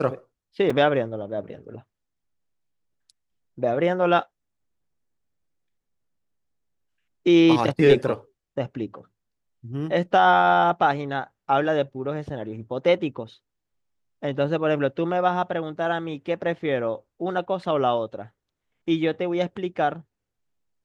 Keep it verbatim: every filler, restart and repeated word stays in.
Ve- Sí, ve abriéndola, ve abriéndola. Ve abriéndola y te Ajá, estoy explico, dentro. te explico. Ujú. Esta página habla de puros escenarios hipotéticos. Entonces, por ejemplo, tú me vas a preguntar a mí qué prefiero, una cosa o la otra. Y yo te voy a explicar